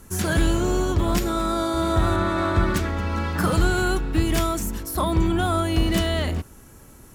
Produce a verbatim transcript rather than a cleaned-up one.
Sarıl bana, kalıp biraz sonra